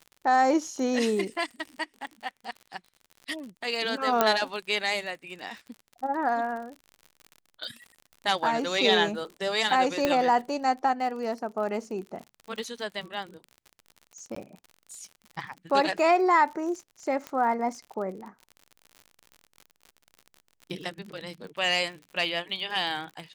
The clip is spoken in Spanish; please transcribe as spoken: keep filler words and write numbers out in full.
Ay, sí. Para que no temblara No. porque era en latina. Ajá. Está bueno, Ay, te voy sí. ganando. Te voy ganando, Ay, sí, definitivamente. gelatina está nerviosa, pobrecita. Por eso está temblando. Sí. Sí. Ajá, te toca ¿Por a ti. qué el lápiz se fue a la escuela? Y el lápiz para, para, para ayudar a los niños a, a